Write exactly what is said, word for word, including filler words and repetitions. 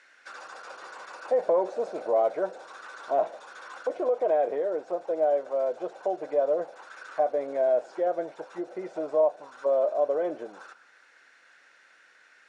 Hey folks, this is Roger. Uh, what you're looking at here is something I've uh, just pulled together, having uh, scavenged a few pieces off of uh, other engines.